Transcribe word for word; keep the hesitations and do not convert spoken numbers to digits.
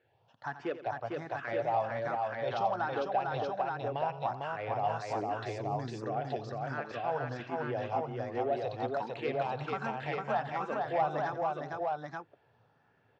ถ้าเทียบกับประเทศไทยเรานะครับในช่วงเวลาในช่วงเวลาในช่วงเวลาเดียวกันมากกว่าไทยเราสูงถึงหนึ่งร้อยหกสิบห้าเท่าเลยทีเดียวครับเรียกว่าเศรษฐกิจของเขตการที่ค่อนข้างแข็งแกร่งพอสมควรเลยครับวันเลยครับวันเลยครับ